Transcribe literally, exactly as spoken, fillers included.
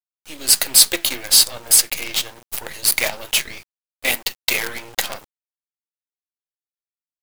He was conspicuous on this occasion for his gallantry and daring conduct.